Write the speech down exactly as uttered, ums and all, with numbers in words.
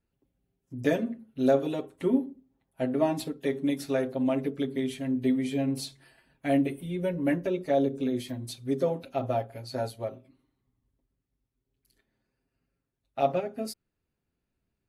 Then level up to advanced techniques like multiplication, divisions, and even mental calculations without abacus as well. Abacus